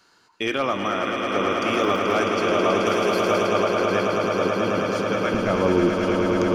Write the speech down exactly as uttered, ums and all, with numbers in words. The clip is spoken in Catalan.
Era la mar que batia la platja a l'altre costat de la cadena de lagunes que tancava l'horitzó.